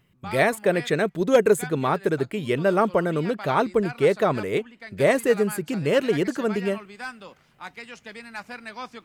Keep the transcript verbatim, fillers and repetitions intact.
Case கனெக்ஷன புது அட்ரஸுக்கு மாத்துறதுக்கு என்னலாம் பண்ணனும்னு கால் பண்ணி கேக்காமலே கேஸ் ஏஜென்சிக்கு நேர்ல எதுக்கு வந்தீங்க?